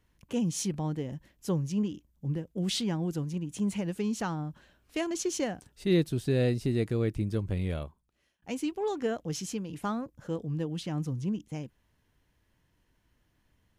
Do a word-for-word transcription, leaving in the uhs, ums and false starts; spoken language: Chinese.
干细胞的总经理，我们的吴世扬吴总经理精彩的分享，非常的谢谢。谢谢主持人，谢谢各位听众朋友。I C 部落格，我是谢美芳，和我们的吴世扬总经理在